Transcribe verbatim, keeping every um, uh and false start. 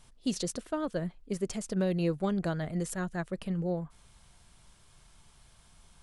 "He's just a father," is the testimony of one gunner in the South African War.